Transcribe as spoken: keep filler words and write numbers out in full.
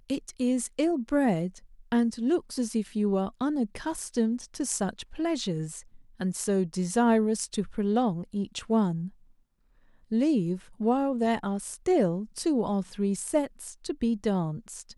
It is ill-bred, and looks as if you are unaccustomed to such pleasures, and so desirous to prolong each one. Leave while there are still two or three sets to be danced.